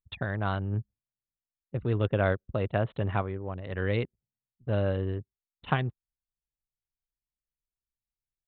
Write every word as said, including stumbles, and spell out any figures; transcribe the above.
turn on, if we look at our playtest and how we would want to iterate, the time